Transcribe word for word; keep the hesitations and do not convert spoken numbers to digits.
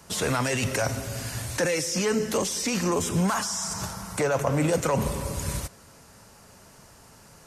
en América trescientos siglos más que la familia Trump.